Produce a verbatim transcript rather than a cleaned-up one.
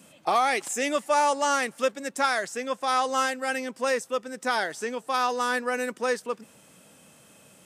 All right, single file line, flipping the tire. Single file line running in place, flipping the tire. Single file line running in place, flipping.